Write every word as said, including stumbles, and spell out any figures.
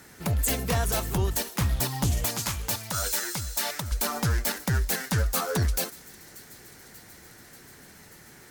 тебя зовут.